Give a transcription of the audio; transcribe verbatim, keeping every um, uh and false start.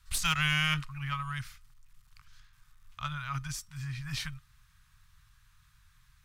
I'm gonna go on the roof. I don't know. This this, this shouldn't.